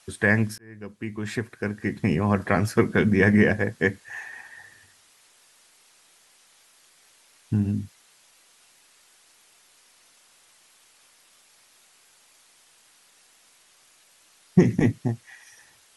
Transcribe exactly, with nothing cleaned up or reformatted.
उस टैंक से गप्पी को शिफ्ट करके कहीं और ट्रांसफर कर दिया गया है। हम्म।